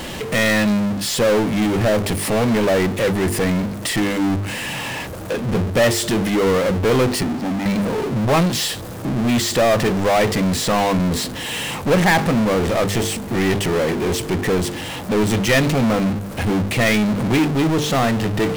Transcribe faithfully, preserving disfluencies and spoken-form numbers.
And so you have to formulate everything to the best of your abilities. I mean, once we started writing songs, what happened was, I'll just reiterate this, because there was a gentleman who came, we, we were signed to Dick